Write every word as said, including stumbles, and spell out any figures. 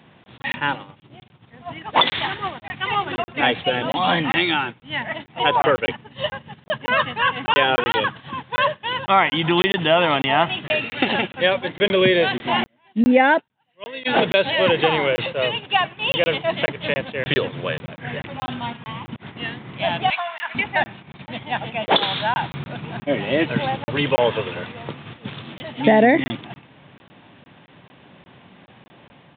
hat off. Nice, man. One. Hang on. Yeah. That's perfect. Yeah, that'll be good. All right, you deleted the other one, yeah? Yep, it's been deleted. Yep. We're only using the best footage anyway, so we gotta take a chance here. Feels way better. Yeah. Yeah. Yeah. Okay. There it is. There's three balls over there. Better?